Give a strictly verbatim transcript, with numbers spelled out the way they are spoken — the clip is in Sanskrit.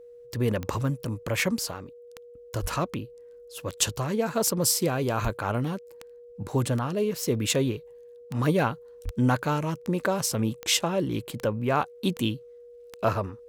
त्वेन भवन्तं प्रशंसामि, तथापि स्वच्छतायाः समस्यायाः कारणात् भोजनालयस्य विषये मया नकारात्मिका समीक्षा लेखितव्या इति अहं